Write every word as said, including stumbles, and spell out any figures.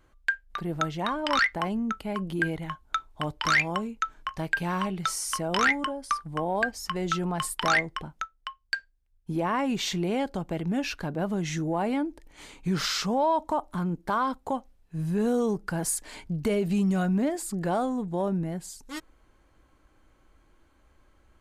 Privažiavo tankią girią, o toj takelis siauras, vos vežimas telpa. Jei iš lėto per mišką bevažiuojant, iššoko ant tako vilkas devyniomis galvomis.